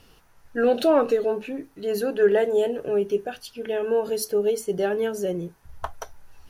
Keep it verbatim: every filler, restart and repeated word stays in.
Longtemps interrompues, les eaux de l'Aniene ont été particulièrement restaurées ces dernières années.